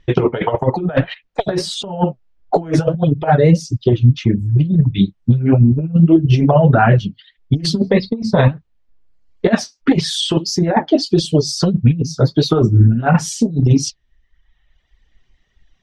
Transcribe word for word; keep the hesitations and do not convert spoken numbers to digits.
entrou para ir para a faculdade. Cara, é só coisa ruim. Parece que a gente vive em um mundo de maldade. E isso me faz pensar. E as pessoas, será que as pessoas são ruins? As pessoas nascem desse